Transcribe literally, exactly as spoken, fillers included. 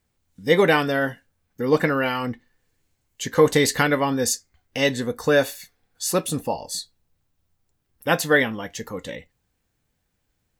They go down there. They're looking around. Chakotay's kind of on this edge of a cliff, slips and falls. That's very unlike Chakotay.